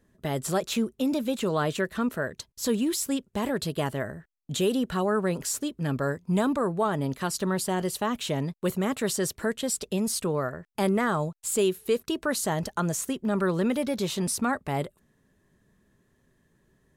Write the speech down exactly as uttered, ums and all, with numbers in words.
Beds let you individualize your comfort, so you sleep better together. J D Power ranks Sleep Number number one in customer satisfaction with mattresses purchased in-store. And now, save fifty percent on the Sleep Number Limited Edition Smart Bed.